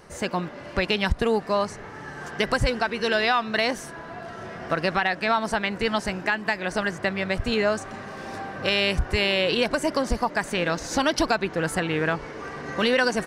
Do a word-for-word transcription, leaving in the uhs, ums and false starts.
Con pequeños trucos. Después hay un capítulo de hombres, porque para qué vamos a mentir, nos encanta que los hombres estén bien vestidos. Este, y después hay consejos caseros. Son ocho capítulos el libro. Un libro que se